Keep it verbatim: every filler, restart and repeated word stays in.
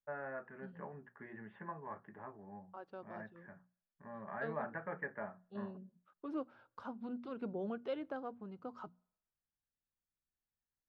들은 음, 조금 그게 좀 심한 것 같기도 하고. 맞아, 아, 맞아. 참. 어, 아유, 그리고, 안타깝겠다. 어, 음. 그래서 가, 문또 이렇게 멍을 때리다가 보니까